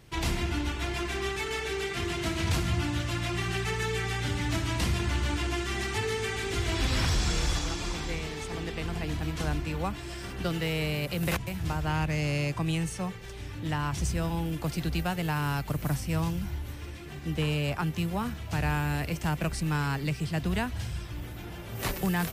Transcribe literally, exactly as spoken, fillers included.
Del Salón de Plenos del Ayuntamiento de Antigua, donde en breve va a dar eh, comienzo la sesión constitutiva de la Corporación de Antigua para esta próxima legislatura. Una